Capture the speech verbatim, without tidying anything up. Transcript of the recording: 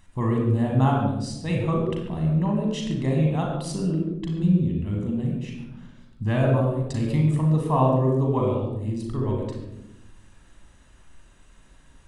For in their madness they hoped by knowledge to gain absolute dominion over nature, thereby taking from the Father of the world his prerogative.